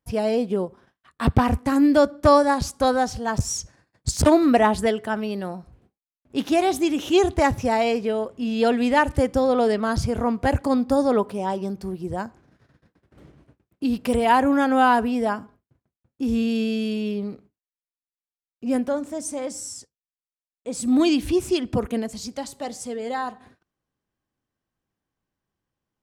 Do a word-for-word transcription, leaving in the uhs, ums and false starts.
hacia ello, apartando todas, todas las sombras del camino. Y quieres dirigirte hacia ello y olvidarte de todo lo demás y romper con todo lo que hay en tu vida y crear una nueva vida. Y, y entonces es, es muy difícil porque necesitas perseverar.